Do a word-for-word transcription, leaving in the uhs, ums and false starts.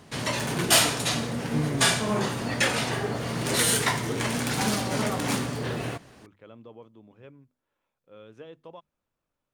والكلام ده برضو مهم. آه، زائد طبعا